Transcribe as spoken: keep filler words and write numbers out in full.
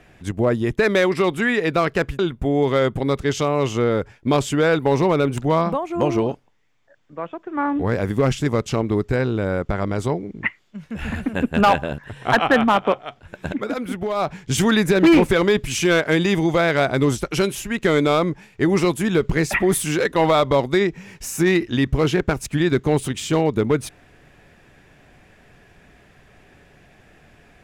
Dubois y était, mais aujourd'hui est dans Capitale pour, euh, pour notre échange euh, mensuel. Bonjour, Mme Dubois. Bonjour. Bonjour. Bonjour tout le monde. Oui, avez-vous acheté votre chambre d'hôtel euh, par Amazon? Non, absolument pas. Madame Dubois, je vous l'ai dit à micro fermé, puis je suis un, un livre ouvert à, à nos auditeurs. Je ne suis qu'un homme, et aujourd'hui, le principal sujet qu'on va aborder, c'est les projets particuliers de construction, de modification